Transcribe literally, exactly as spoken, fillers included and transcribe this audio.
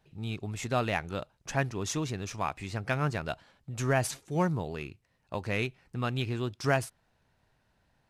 你我们学到两个穿着休闲的说法，比如像刚刚讲的 dress formally，OK， 那么你也可以说 dress